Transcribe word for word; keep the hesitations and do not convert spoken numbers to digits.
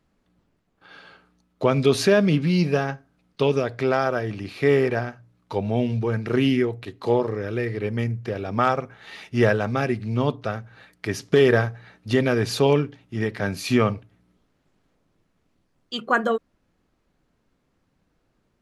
Cuando sea mi vida toda clara y ligera, como un buen río que corre alegremente a la mar, y a la mar ignota que espera, llena de sol y de canción. Y cuando